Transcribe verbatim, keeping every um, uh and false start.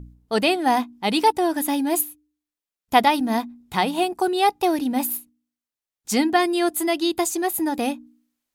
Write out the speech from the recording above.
お電話ありがとうございます。ただいま大変混み合っております。順番におつなぎいたしますので、